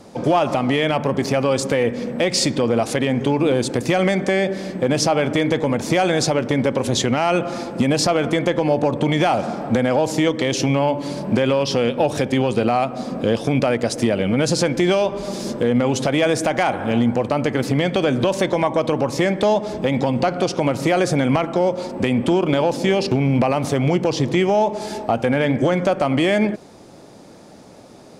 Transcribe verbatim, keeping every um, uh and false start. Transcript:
Lo cual también ha propiciado este éxito de la Feria Entur, especialmente en esa vertiente comercial, en esa vertiente profesional y en esa vertiente como oportunidad de negocio, que es uno de los eh, objetivos de la eh, Junta de Castilla y León. En ese sentido, eh, me gustaría destacar el importante crecimiento del doce coma cuatro por ciento en contactos comerciales en el marco de Intur Negocios, un balance muy positivo a tener en cuenta también.